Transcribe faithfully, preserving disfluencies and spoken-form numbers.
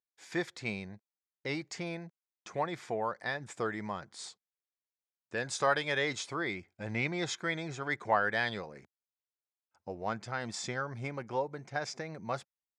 fifteen, eighteen, twenty-four, and thirty months. Then starting at age three, anemia screenings are required annually. A one-time serum hemoglobin testing must